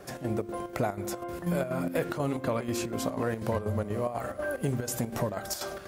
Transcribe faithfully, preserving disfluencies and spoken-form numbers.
in the plant. Uh, economical issues are very important when you are investing products